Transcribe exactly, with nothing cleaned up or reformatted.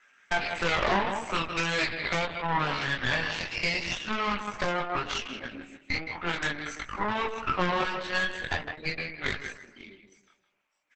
After also doing covering in educational establishments, including schools, colleges, and universities.